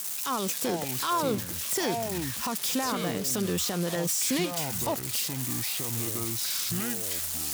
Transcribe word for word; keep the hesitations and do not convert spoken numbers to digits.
Alltid, alltid, alltid ha kläder som du känner dig snygg och